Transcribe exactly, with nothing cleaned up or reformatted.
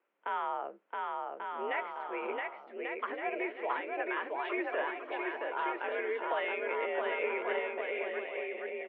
Uh, uh, next week, next week, next I'm going to be flying to Massachusetts. I'm going to be playing in